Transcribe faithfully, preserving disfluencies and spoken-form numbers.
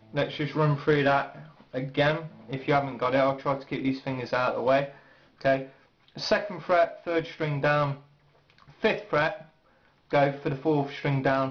Let's just run through that again. If you haven't got it, I'll try to keep these fingers out of the way. Okay, second fret, third string down, fifth fret, go for the fourth string down,